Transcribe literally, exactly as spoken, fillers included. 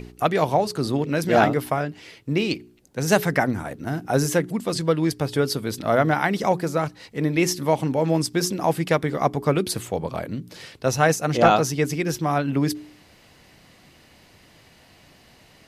Habe ich auch rausgesucht und da ist mir ja. eingefallen, nee, das ist ja Vergangenheit, ne? Also es ist halt gut, was über Louis Pasteur zu wissen. Aber wir haben ja eigentlich auch gesagt, in den nächsten Wochen wollen wir uns ein bisschen auf die Apokalypse vorbereiten. Das heißt, anstatt, ja. dass ich jetzt jedes Mal Louis